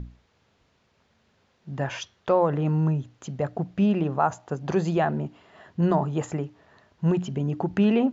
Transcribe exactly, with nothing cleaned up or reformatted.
Да что ли мы тебя купили вас-то с друзьями, но если мы тебя не купили